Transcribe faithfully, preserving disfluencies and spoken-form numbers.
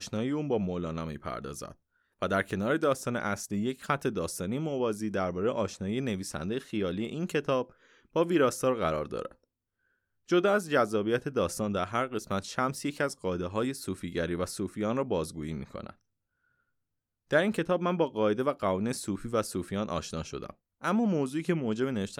آشنایی اون با مولانا میپردازد و در کنار داستان اصلی یک خط داستانی موازی درباره آشنایی نویسنده خیالی این کتاب با ویراستار قرار دارد. جدا از جذابیت داستان، در هر قسمت شمس یک از قاعده‌های صوفیگری و صوفیان را بازگویی می‌کند. در این کتاب من با قاعده و قوانین صوفی و صوفیان آشنا شدم، اما موضوعی که موجب نوشتن